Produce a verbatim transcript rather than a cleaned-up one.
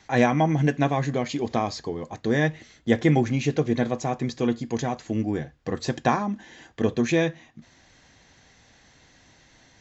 A já mám hned navážu další otázkou, jo? A to je, jak je možný, že to v dvacátém prvním století pořád funguje. Proč se ptám? Protože